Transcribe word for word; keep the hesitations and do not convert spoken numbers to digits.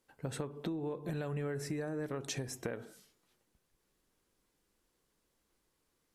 Los obtuvo en la Universidad de Rochester.